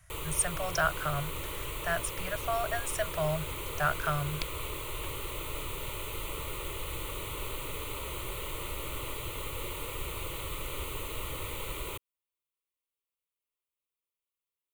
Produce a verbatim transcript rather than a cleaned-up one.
and simple dot com. That's beautiful and simple dot com.